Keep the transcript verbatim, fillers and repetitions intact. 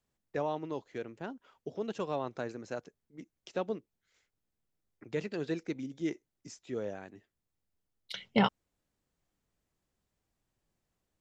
devamını okuyorum falan. O konuda çok avantajlı mesela. Bir kitabın gerçekten özellikle bilgi istiyor yani. Ya